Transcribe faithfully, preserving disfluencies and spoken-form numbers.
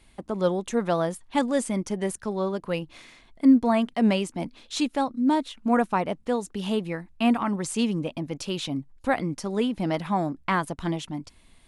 The little Travillas had listened to this colloquy in blank amazement. She felt much mortified at Phil's behavior, and on receiving the invitation, threatened to leave him at home as a punishment.